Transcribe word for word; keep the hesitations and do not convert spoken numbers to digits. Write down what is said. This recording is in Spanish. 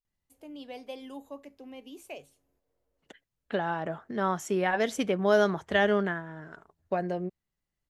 este nivel de lujo que tú me dices. Claro, no, sí, a ver si te puedo mostrar una, cuando